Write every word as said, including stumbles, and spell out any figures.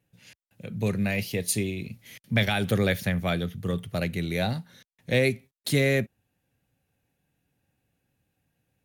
μπορεί να έχει έτσι μεγαλύτερο lifetime value από την πρώτη του παραγγελία. Ε, και